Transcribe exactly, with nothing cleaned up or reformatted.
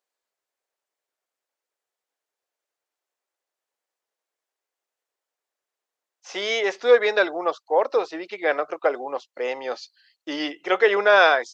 Sí, estuve viendo algunos cortos y vi que ganó creo que algunos premios. Y creo que hay una